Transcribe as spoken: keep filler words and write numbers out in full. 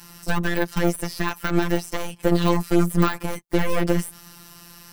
So better place to shop from Mother's Day than Whole Foods Market. They're your dis-